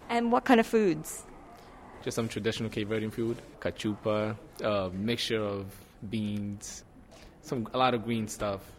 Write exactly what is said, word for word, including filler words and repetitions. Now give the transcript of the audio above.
And what kind of foods? Just some traditional Cape Verdean food, cachupa, a mixture of beans, some a lot of green stuff.